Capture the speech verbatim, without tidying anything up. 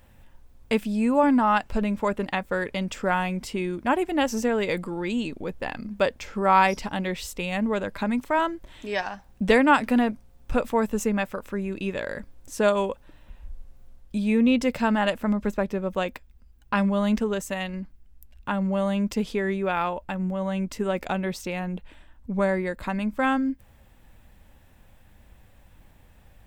if you are not putting forth an effort in trying to not even necessarily agree with them, but try to understand where they're coming from, yeah, they're not going to put forth the same effort for you either. So you need to come at it from a perspective of like, I'm willing to listen. I'm willing to hear you out. I'm willing to like understand where you're coming from.